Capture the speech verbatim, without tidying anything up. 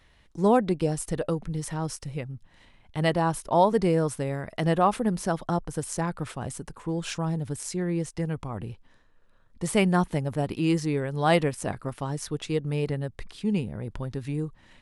Lord de Guest had opened his house to him, and had asked all the Dales there, and had offered himself up as a sacrifice at the cruel shrine of a serious dinner-party, to say nothing of that easier and lighter sacrifice which he had made in a pecuniary point of view,